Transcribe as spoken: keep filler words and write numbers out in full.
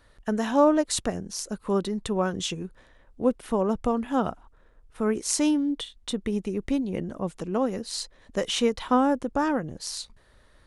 and the whole expense, according to Anjou, would fall upon her, for it seemed to be the opinion of the lawyers that she had hired the Baroness.